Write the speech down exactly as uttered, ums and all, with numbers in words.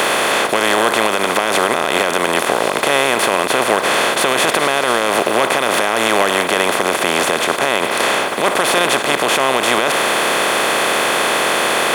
whether you're working with an advisor or not. You have them in your four oh one K and so on and so forth. So it's just a matter of what kind of value are you getting for the fees that you're paying. What percentage of people, Sean, would you estimate